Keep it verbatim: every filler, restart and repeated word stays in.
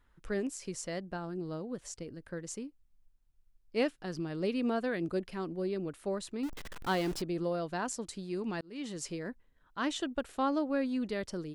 Prince, he said, bowing low with stately courtesy, if, as my lady mother and good Count William would force me, I am to be loyal vassal to you, my lieges here, I should but follow where you dare to lead.